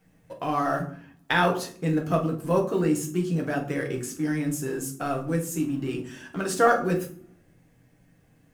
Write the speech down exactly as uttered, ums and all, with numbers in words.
are out in the public vocally speaking about their experiences uh, with C B D. I'm going to start with